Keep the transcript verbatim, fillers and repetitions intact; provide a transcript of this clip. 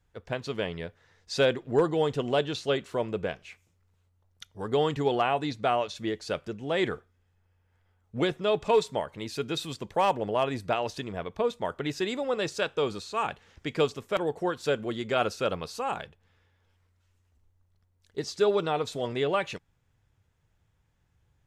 of Pennsylvania said, we're going to legislate from the bench. We're going to allow these ballots to be accepted later with no postmark. And he said this was the problem. A lot of these ballots didn't even have a postmark. But he said even when they set those aside, because the federal court said, well, you got to set them aside, it still would not have swung the election.